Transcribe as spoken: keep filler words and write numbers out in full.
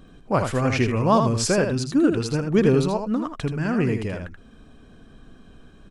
Why, Fra Girolamo said as good as that widows ought not to marry again.